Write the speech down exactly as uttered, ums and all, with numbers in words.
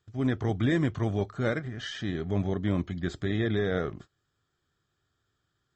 pune probleme, provocări și vom vorbi un pic despre ele.